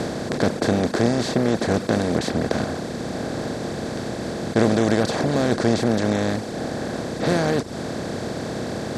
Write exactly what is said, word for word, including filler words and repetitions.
같은 근심이 되었다는 것입니다. 여러분들, 우리가 정말 근심 중에 해야 할